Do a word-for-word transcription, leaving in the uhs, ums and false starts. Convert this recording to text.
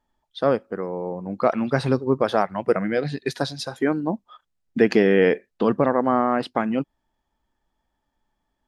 ¿sabes? Pero nunca, nunca sé lo que puede pasar, ¿no? Pero a mí me da esta sensación, ¿no? De que todo el panorama español